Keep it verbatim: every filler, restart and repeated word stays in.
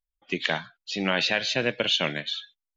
òptica, sinó a xarxa de persones.